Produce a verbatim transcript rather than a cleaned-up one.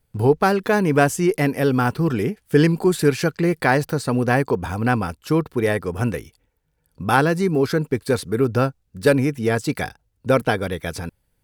भोपालका निवासी एनएल माथुरले फिल्मको शीर्षकले कायस्थ समुदायको भावनामा चोट पुर्याएको भन्दै बालाजी मोसन पिक्चर्सविरुद्ध जनहित याचिका दर्ता गरेका छन्।